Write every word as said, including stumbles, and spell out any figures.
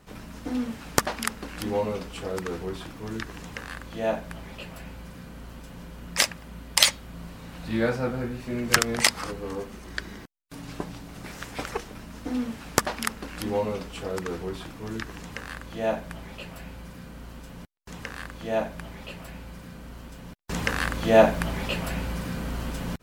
Do you want to try the voice recorder? Yeah. Do you guys have a heavy feeling down here? Do you want to try the voice recorder? Yeah. Yeah. Yeah.